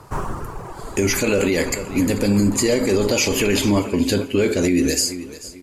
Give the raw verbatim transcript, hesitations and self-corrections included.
Euskal Herriak, independentziak edota sozialismoak kontzeptuek adibidez.